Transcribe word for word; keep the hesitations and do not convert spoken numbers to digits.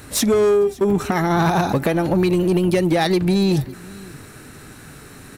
Let's go. Huwag ka nang umiling-iling dyan, Jollibee.